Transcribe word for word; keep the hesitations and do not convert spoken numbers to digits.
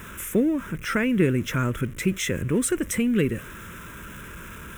For a trained early childhood teacher and also the team leader,